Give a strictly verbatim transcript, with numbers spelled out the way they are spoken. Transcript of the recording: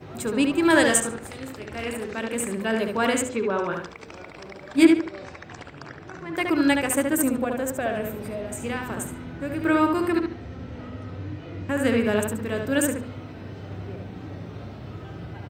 víctima de las condiciones precarias del Parque Central de Juárez, Chihuahua. Y el cuenta con una caseta sin puertas para refugiar a las jirafas, lo que provocó que debido a las temperaturas